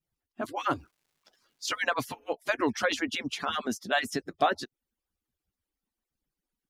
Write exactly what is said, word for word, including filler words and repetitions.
have won. Story number four, Federal Treasurer Jim Chalmers today said the budget